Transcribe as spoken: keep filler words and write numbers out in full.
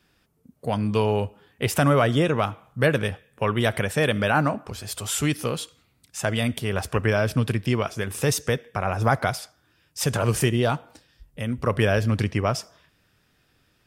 Cuando esta nueva hierba verde volvía a crecer en verano, pues estos suizos sabían que las propiedades nutritivas del césped para las vacas se traduciría en propiedades nutritivas